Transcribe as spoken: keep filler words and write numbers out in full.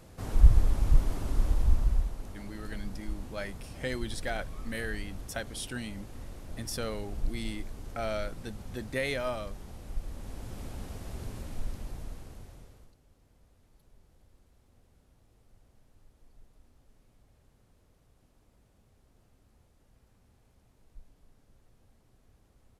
And we were gonna do like, hey, we just got married type of stream. And so we, uh, the, the day of,